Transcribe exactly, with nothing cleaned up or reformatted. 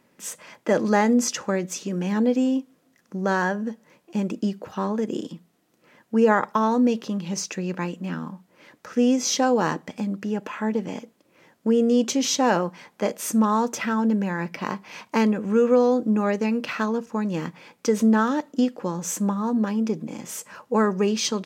that lends towards humanity, love, and equality. We are all making history right now. Please show up and be a part of it. We need to show that small town America and rural Northern California does not equal small-mindedness or racial